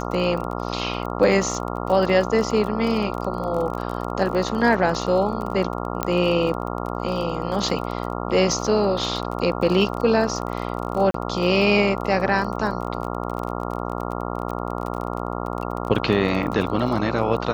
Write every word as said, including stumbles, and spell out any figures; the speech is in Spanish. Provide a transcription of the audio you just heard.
Este, pues podrías decirme como tal vez una razón de, de eh, no sé, de estas eh, películas, ¿por qué te agradan tanto? Porque de alguna manera u otra